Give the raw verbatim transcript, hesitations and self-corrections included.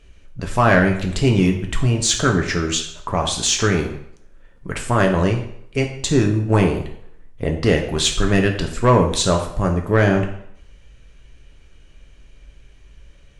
The firing continued between skirmishers across the stream, but finally it too waned, and Dick was permitted to throw himself upon the ground